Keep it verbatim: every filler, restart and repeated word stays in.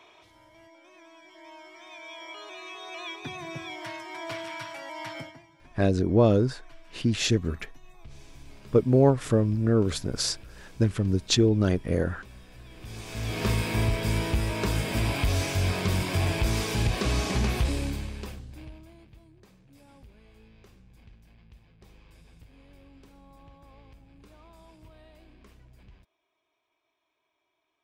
As it was, he shivered, but more from nervousness than from the chill night air.